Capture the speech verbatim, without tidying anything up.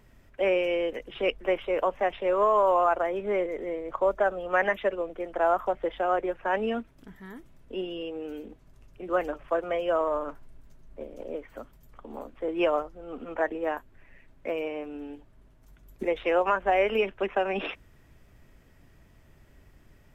Eh, le, o sea, llegó a raíz de, de Jota, mi manager con quien trabajo hace ya varios años. Ajá. Y, y bueno, fue medio eh, eso, como se dio en realidad. Eh, le llegó más a él y después a mí.